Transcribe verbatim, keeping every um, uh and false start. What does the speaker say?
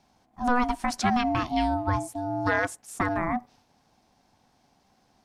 Laura, the first time I met you was last summer.